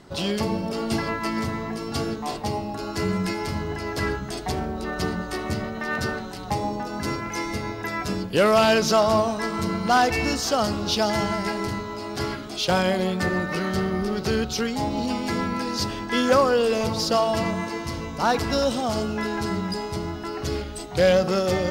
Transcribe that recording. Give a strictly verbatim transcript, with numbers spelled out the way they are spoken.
Dieu. Your eyes are like the sunshine shining through the trees. Your lips are like the honey gathered